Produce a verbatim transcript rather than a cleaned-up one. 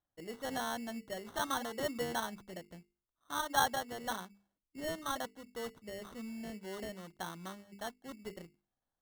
ಕೆಲಸನ ನನ್ನ ಕೆಲಸ ಮಾಡೋದೇ ಬೇಡ ಅನ್ಸ್ತಿರತ್ತೆ. ಹಾಗಾದಾಗೆಲ್ಲ ಏನ್ ಮಾಡಕ್ಕೂ ತೋಚದೆ ಸುಮ್ಮನೆ ಗೋಡೆ ನೋಡ್ತಾ ಮಂಗ ಕೂತ್ಬಿಟ್ರಿ.